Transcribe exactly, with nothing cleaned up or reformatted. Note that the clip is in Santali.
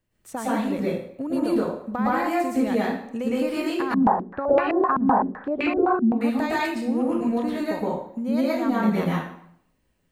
ᱥᱟᱹᱦᱤᱛ ᱨᱮ ᱩᱱᱤ ᱫᱚ ᱵᱟᱨᱭᱟ ᱪᱤᱛᱤᱭᱟᱱ ᱞᱮᱠᱮᱨᱤᱡ ᱟᱨ ᱵᱤᱦᱩᱛᱟᱭᱤᱡ ᱢᱩᱬᱩᱫ ᱢᱚᱱᱛᱨᱤ ᱨᱮᱠᱚ ᱧᱮᱞ ᱧᱟᱢ ᱞᱮᱱᱟ।